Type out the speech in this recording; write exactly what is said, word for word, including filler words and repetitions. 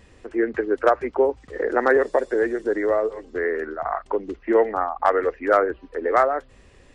accidentes de tráfico, eh, la mayor parte de ellos derivados de la conducción a, a velocidades elevadas,